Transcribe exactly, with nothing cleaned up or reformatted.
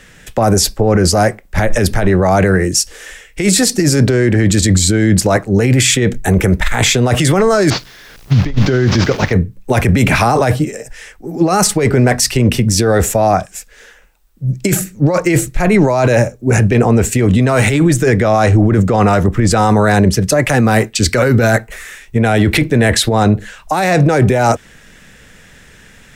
by the supporters, like as Paddy Ryder is. He's just is a dude who just exudes like leadership and compassion. Like he's one of those big dudes who's got like a like a big heart. Like he, last week when Max King kicked zero five, if if Paddy Ryder had been on the field, you know, he was the guy who would have gone over, put his arm around him, said, "It's okay, mate, just go back. You know, you'll kick the next one." I have no doubt